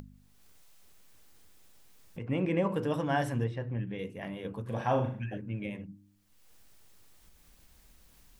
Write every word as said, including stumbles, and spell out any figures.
اتنين جنيه، وكنت باخد معايا سندوتشات من البيت، يعني كنت بحاول ال اتنين جنيه.